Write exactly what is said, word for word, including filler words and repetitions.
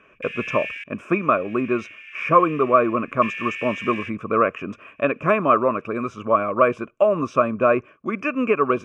at the top, and female leaders showing the way when it comes to responsibility for their actions. And it came, ironically, and this is why I raised it, on the same day we didn't get a resignation